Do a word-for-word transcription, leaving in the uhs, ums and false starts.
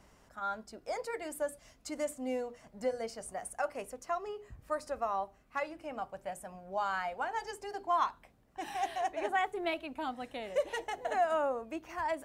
Khan to introduce us to this new deliciousness. Okay, so tell me, first of all, how you came up with this and why. Why not just do the guac? Because I have to make it complicated. No, because